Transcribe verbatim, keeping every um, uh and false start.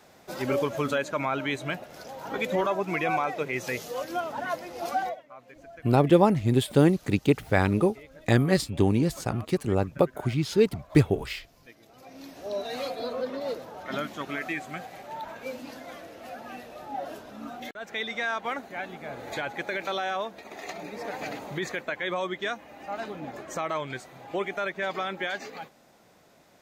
ये बिल्कुल full size का माल भी इसमें, बाकी थोड़ा बहुत मीडियम माल तो है सही। नौजवान हिंदुस्तानी क्रिकेट फैन गो एम एस धोनी समखित लगभग खुशी सहित बेहोश। कलर चॉकलेटी इसमें। आज कई लिखा है अपन? क्या लिखा है? आज कितना कट्टा लाया हो? बीस कट्टा। बीस कट्टा। कई भाव भी क्या? साढ़े उन्नीस। साढ़े उन्नीस। और कितना रखे आप प्लान प्याज?